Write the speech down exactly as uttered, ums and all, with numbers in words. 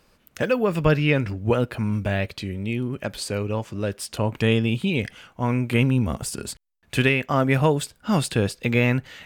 Hello everybody and welcome back to a new episode of Let's Talk Daily here on Gaming Masters. Today I'm your host, House Thirst again,